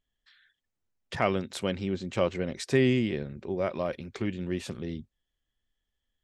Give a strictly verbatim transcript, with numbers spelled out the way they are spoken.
talents when he was in charge of N X T and all that, like including recently